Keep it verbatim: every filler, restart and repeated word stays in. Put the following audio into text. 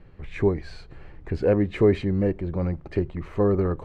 choice, because every choice you make is going to take you further